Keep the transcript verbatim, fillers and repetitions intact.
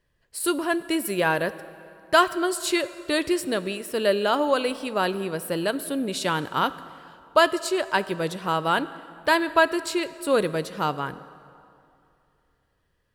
صُبحن تہِ زِیارت تَتھ منٛز چھِ ٹٲٹھِس نبی صلی اللہ علیہ وآلہ وسلم سُنٛد نِشان اکھ پتہٕ چھِ اکہِ بجہِ ہاوان تمہِ پتہٕ چھِ ژورِ بجہِ ہاوان۔